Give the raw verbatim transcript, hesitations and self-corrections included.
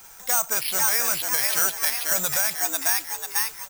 Check out this surveillance picture from the bank.